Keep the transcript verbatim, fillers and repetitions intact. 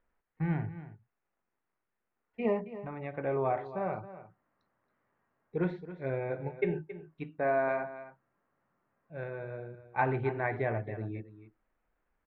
Hmm, iya, namanya kadaluarsa. Terus eh, mungkin kita eh, alihin aja lah dari